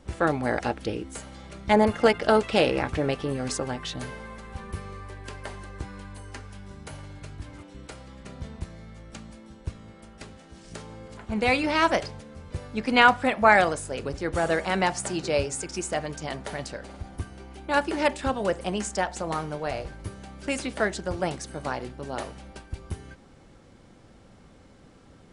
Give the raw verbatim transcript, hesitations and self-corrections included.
firmware updates, and then click OK after making your selection. And there you have it. You can now print wirelessly with your Brother M F C J sixty-seven ten printer. Now, if you had trouble with any steps along the way, please refer to the links provided below.